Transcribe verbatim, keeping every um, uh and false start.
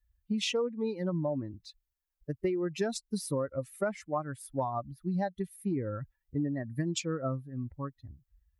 He showed me in a moment that they were just the sort of freshwater swabs we had to fear in an adventure of importance.